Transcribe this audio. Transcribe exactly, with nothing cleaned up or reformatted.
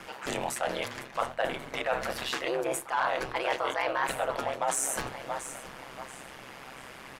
藤本さんにまったりリラックスしていいんですか、はい、ありがとうございます。いけたらと思います。